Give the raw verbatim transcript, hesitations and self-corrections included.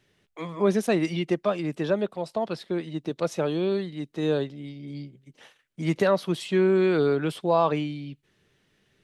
Mmh, ouais, c'est ça, il il était pas il était jamais constant parce qu'il était pas sérieux, il était, heu, il il il était insoucieux, heu, le soir, il